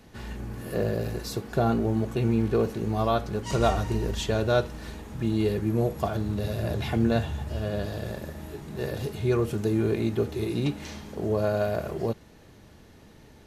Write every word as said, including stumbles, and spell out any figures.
سكان ومقيمين بدولة الإمارات للاطلاع على هذه الإرشادات بموقع الحملة heroes of the U A E dot A E.